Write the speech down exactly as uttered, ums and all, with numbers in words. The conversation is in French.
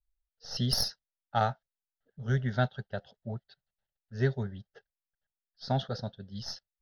six A rue du vingt-quatre août, zéro huit, cent soixante-dix